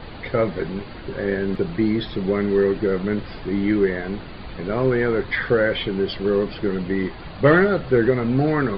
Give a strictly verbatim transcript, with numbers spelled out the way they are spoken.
coven and the beast, the one world government, the U N, and all the other trash in this world is going to be burned up. They're going to mourn them.